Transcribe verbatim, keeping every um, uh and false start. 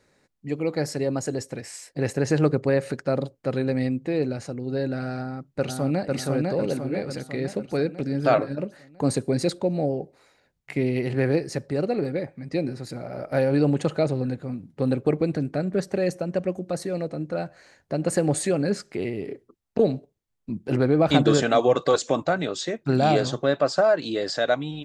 Yo creo que sería más el estrés. El estrés es lo que puede afectar terriblemente la salud de la persona y sobre todo del bebé. O sea que eso puede Claro, potencialmente tener consecuencias como que el bebé se pierda el bebé, ¿me entiendes? O sea, ha habido muchos casos donde, con- donde el cuerpo entra en tanto estrés, tanta preocupación o tanta, tantas emociones que, ¡pum! El bebé baja antes de induce un tiempo. aborto espontáneo, ¿sí? Y eso Claro. puede pasar y esa era mi,